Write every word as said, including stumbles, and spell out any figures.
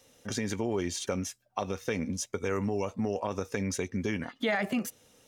magazines have always done other things, but there are more more other things they can do now. Yeah, I think